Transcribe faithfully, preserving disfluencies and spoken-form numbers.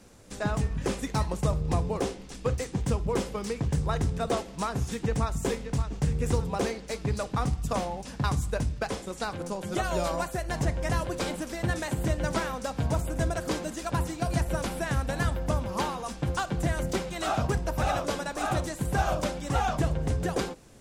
See, I must love my work, but it to work for me like I love my shit, if I sing it. Cause over my name, and you know I'm tall. I'll step back so sound can toss it Yo, up, y'all. I said, now check it out, we get into the messing around. Uh, what's the name of the crew, the Jigabasi, oh yes, I'm sound. And I'm from Harlem, uptown's kicking it, oh, with the fucking oh, blow of the beat, oh, just so wicked, oh, dope, dope.